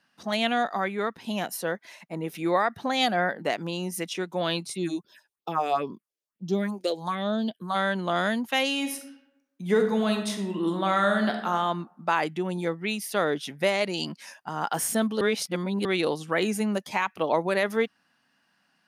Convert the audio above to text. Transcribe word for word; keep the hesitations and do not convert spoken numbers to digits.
Planner or you're a pantser, and if you are a planner, that means that you're going to, um, during the learn, learn, learn phase, you're going to learn um, by doing your research, vetting, uh, assembling the materials, raising the capital, or whatever